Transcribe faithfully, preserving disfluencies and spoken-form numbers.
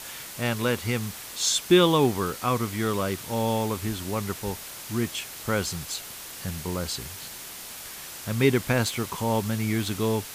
and let him spill over out of your life all of his wonderful, rich presence and blessings. I made a pastor call many years ago